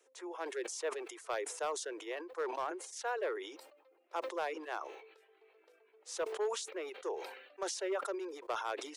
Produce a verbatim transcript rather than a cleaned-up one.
two hundred seventy-five thousand yen per month salary? Apply now. Sa post na ito, masaya kaming ibahagi